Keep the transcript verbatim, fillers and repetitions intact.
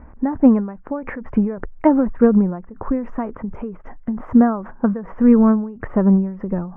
Nothing in my four trips to Europe ever thrilled me like the queer sights and tastes and smells of those three warm weeks seven years ago.